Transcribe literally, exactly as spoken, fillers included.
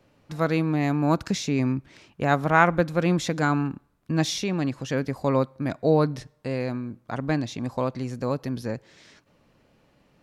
דברים מאוד קשים, היא עברה הרבה דברים שגם נשים, אני חושבת, יכולות מאוד, הרבה נשים יכולות להזדהות עם זה.